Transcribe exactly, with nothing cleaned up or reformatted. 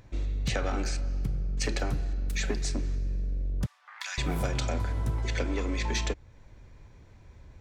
Ich habe Angst, Zittern, Schwitzen. Gleich mein Beitrag. Ich blamiere mich bestimmt.